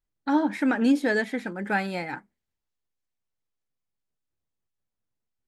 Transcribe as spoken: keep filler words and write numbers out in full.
哦，是吗？您学的是什么专业呀？